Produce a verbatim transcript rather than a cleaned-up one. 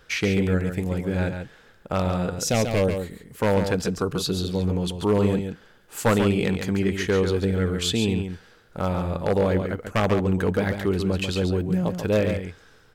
shamed or anything like that. Uh, South Park, for all intents and purposes, is one of the most brilliant, funny, and comedic shows I think I've ever seen. Uh, although I, I probably wouldn't go back to it as much as I would now today.